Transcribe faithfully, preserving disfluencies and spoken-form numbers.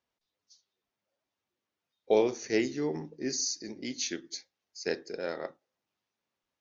"Al-Fayoum is in Egypt," said the Arab.